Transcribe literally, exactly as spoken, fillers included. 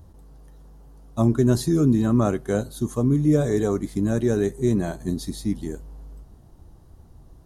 Aunque nacido en Dinamarca, su familia era originaria de Enna en Sicilia.